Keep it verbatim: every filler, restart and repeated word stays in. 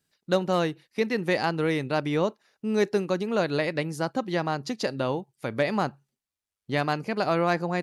Đồng thời khiến tiền vệ Adrien Rabiot, người từng có những lời lẽ đánh giá thấp Yamal trước trận đấu, phải bẽ mặt. Yamal khép lại Euro hai không hai